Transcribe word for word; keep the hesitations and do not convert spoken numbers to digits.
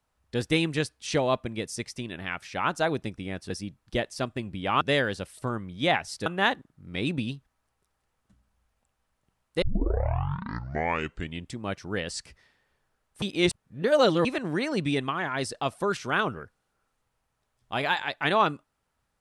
Does Dame just show up and get sixteen and a half shots? I would think the answer is he get something beyond there is a firm yes. On that, maybe. In my opinion, too much risk. He is even really be, in my eyes, a first rounder. Like I, I know I'm